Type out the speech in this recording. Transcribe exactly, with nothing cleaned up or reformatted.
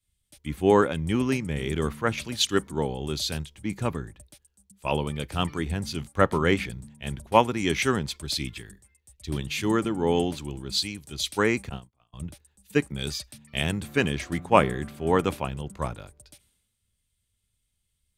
before a newly made or freshly stripped roll is sent to be covered, following a comprehensive preparation and quality assurance procedure to ensure the rolls will receive the spray compound, thickness, and finish required for the final product.